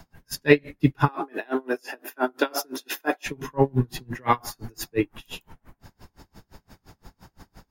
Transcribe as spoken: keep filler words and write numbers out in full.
State Department analysts had found dozens of factual problems in drafts of the speech.